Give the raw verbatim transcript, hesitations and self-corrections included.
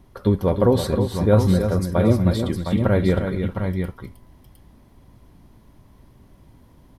Тут вопросы, связанные с транспарентностью и проверкой.